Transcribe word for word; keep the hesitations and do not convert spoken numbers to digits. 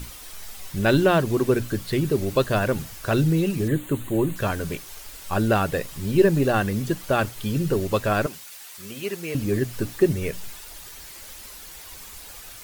நல்லார் ஒருவருக்குச் செய்த உபகாரம் கல்மேல் எழுத்துப்போல் காணுமே அல்லாத ஈரமிலா நெஞ்சத்தார்க்கு ஈந்த உபகாரம் நீர்மேல் எழுத்துக்கு நேர்.